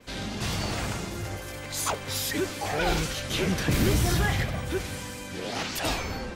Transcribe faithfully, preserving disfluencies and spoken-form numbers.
攻撃形態にするか。